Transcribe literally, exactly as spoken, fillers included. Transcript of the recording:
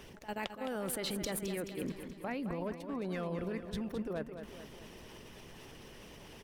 Tatakło se sentxaziokin. Bai, gogotxu, bino urdurik puntu bat.